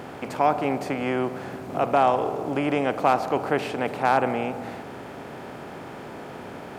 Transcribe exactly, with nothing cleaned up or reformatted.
talking to you about leading a classical Christian academy.